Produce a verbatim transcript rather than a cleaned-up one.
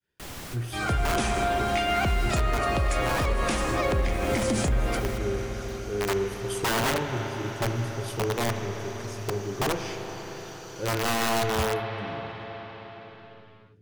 François Hollande, vous avez connu François Hollande, le président de gauche. Euh,